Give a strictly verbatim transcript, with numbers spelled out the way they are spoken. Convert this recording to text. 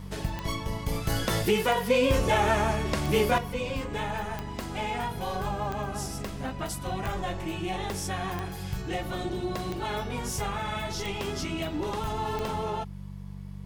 Viva a vida, viva a vida, é a voz da Pastoral da Criança, levando uma mensagem de amor.